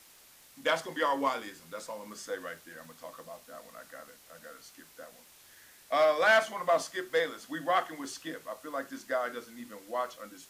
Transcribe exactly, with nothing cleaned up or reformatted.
That's going to be our Wileyism. That's all I'm going to say right there. I'm going to talk about that one. I got it. I got to skip that one. Uh, last one about Skip Bayless. We rocking with Skip. I feel like this guy doesn't even watch Undisputed.